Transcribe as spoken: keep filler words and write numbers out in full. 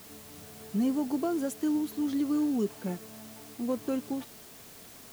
На его губах застыла услужливая улыбка. Вот только